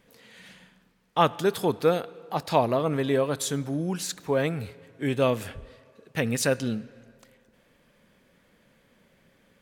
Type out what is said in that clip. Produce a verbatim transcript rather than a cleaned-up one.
Alle trodde at taleren ville gjøre et symbolsk poeng ut av pengeseddelen.